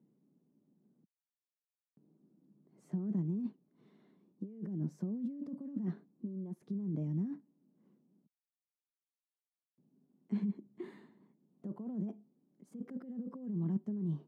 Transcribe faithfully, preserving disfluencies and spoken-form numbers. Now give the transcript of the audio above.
そうだね。優雅のそういうところがみんな好きなんだよな。ところで、せっかくラブコールもらったのに、